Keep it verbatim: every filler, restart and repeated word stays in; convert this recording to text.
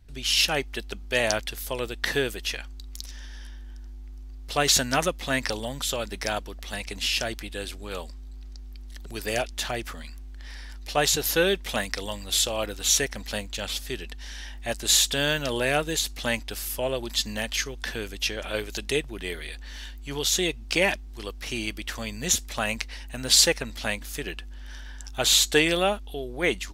be shaped at the bow to follow the curvature. Place another plank alongside the garboard plank and shape it as well, without tapering. Place a third plank along the side of the second plank just fitted. At the stern, allow this plank to follow its natural curvature over the deadwood area. You will see a gap will appear between this plank and the second plank fitted. A steeler or wedge